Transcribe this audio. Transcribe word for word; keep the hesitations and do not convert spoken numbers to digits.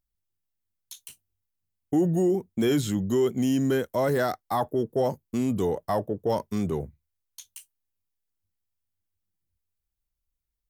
Ugwu na-ezugo n'ime ọhịa akwụkwọ ndụ akwụkwọ ndụ.